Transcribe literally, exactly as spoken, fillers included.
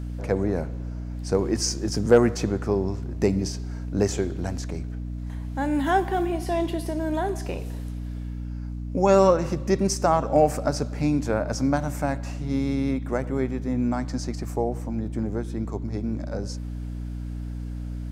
career. So it's, it's a very typical Danish Læsø landscape. And how come he's so interested in the landscape? Well, he didn't start off as a painter. As a matter of fact, he graduated in nineteen sixty-four from the University in Copenhagen as